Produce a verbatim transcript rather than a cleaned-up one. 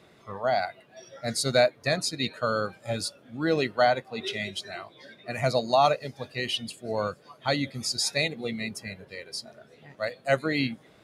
per rack. And so that density curve has really radically changed now. And it has a lot of implications for how you can sustainably maintain a data center, right? Every